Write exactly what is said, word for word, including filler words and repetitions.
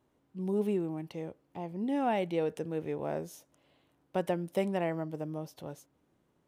movie we went to. I have no idea what the movie was, but the thing that I remember the most was